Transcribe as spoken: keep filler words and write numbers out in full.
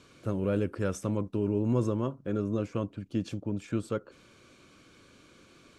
Zaten orayla kıyaslamak doğru olmaz ama en azından şu an Türkiye için konuşuyorsak